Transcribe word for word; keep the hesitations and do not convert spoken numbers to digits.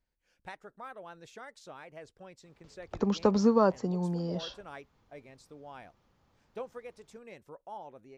Потому что обзываться не умеешь.